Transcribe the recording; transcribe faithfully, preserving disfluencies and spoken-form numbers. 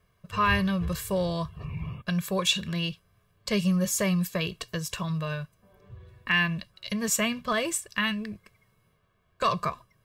Pyre number four, unfortunately, taking the same fate as Tombo, and in the same place, and got got.